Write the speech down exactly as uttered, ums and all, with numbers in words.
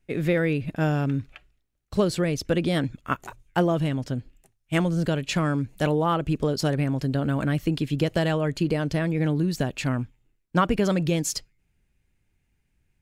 very um, close race. But again, I, I love Hamilton. Hamilton's got a charm that a lot of people outside of Hamilton don't know. And I think if you get that L R T downtown, you're going to lose that charm. Not because I'm against